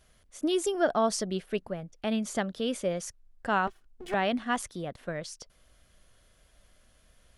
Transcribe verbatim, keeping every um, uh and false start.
Sneezing will also be frequent and in some cases, cough, dry and husky at first.